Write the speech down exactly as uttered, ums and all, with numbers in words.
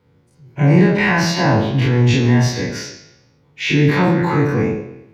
Anita passed out during gymnastics. She recovered quickly.